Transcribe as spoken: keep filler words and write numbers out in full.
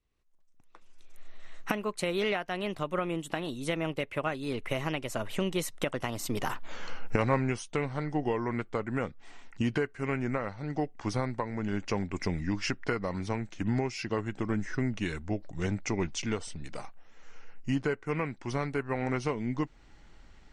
한국 제일 야당인 더불어민주당의 이재명 대표가 이일 괴한에게서 흉기 습격을 당했습니다. 연합뉴스 등 한국 언론에 따르면 이 대표는 이날 한국 부산 방문 일정 도중 육십 대 남성 김모 씨가 휘두른 흉기에 목 왼쪽을 찔렸습니다. 이 대표는 부산대병원에서 응급